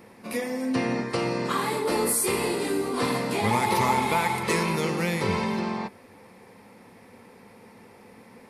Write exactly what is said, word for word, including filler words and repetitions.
When I climb back in the ring.